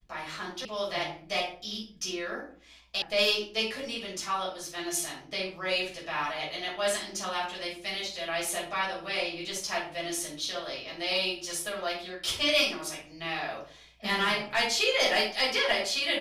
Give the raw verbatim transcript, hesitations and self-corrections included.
by hunters, people that that eat deer, and they they couldn't even tell it was venison. They raved about it, and it wasn't until after they finished it I said, by the way, you just had venison chili, and they just they're like, you're kidding. I was like, no. And I, I cheated. I, I did. I cheated